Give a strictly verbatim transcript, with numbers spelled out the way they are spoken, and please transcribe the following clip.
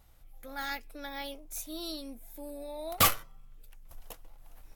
Glock nineteen, fool.